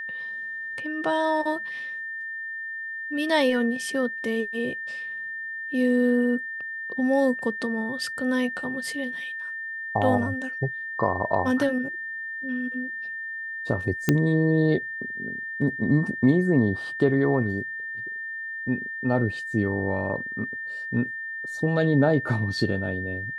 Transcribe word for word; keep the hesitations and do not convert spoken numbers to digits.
鍵盤を見ないようにしようっていう思うことも少ないかもしれないな。ああ、どうなんだろそっか。う。まあであ、も、うん、じゃあ別に、みみ見ずに弾けるようにんなる必要は、んんそんなにないかもしれないね。